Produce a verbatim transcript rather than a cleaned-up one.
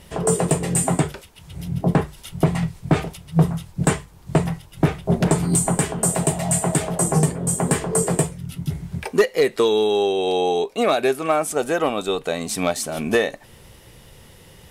で、えっと、今、レゾナンスがゼロの状態にしましたんで、